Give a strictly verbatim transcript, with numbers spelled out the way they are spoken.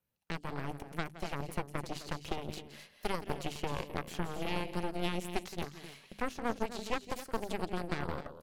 Adelaide dwa tysiące dwudziesty piąty, która odbędzie się na przełomie grudnia i stycznia. I proszę mi powiedzieć, jak to wszystko będzie wyglądało.